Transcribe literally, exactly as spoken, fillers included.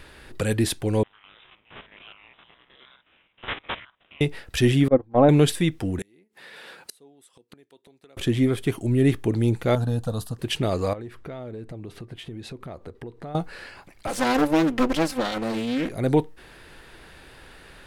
predisponovaní přežívat v malém množství půdy, jsou schopni potom teda přežívat v těch umělých podmínkách, kde je ta dostatečná zálivka, kde je tam dostatečně vysoká teplota a zároveň dobře zvládají, anebo